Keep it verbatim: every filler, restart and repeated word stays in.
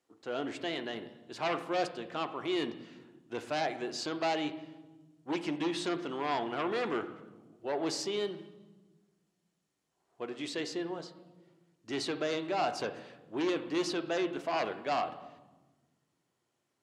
to understand, ain't it? It's hard for us to comprehend the fact that somebody, we can do something wrong. Now remember, what was sin? What did you say sin was? Disobeying God. So we have disobeyed the Father, God.